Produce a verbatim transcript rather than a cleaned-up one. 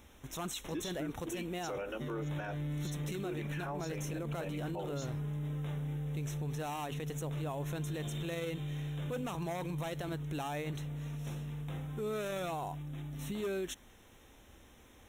zwanzig Prozent, ein Prozent mehr. Zum Thema, wir knacken mal jetzt hier locker die andere Dingsbums. Ja, ich werde jetzt auch hier aufhören zu Let's Playen und mach morgen weiter mit Blind. Ja, viel